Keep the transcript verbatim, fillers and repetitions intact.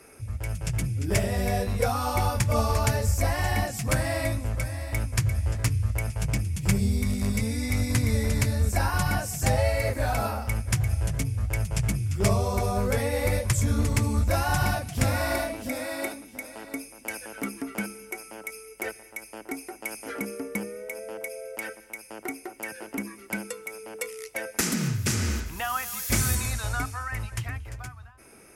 Let your voices ring. He is our Savior. Glory to the King. Now if you feel you need an upper